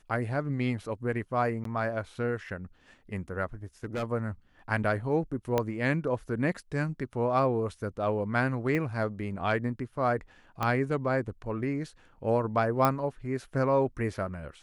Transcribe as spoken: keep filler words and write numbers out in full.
I have means of verifying my assertion, interrupted the governor, and I hope before the end of the next twenty-four hours that our man will have been identified either by the police or by one of his fellow prisoners.